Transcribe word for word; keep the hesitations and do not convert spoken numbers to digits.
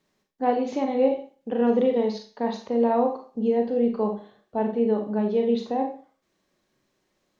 Galizian ere Rodríguez Castelaok gidaturiko Partido Galleguistak